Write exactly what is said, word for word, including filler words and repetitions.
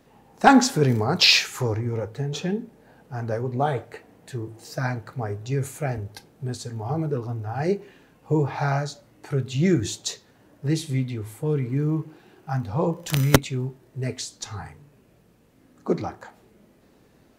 Thanks very much for your attention, and I would like to thank my dear friend, Mister Mohammed Al-Ghannai, who has produced this video for you, and hope to meet you next time. Good luck.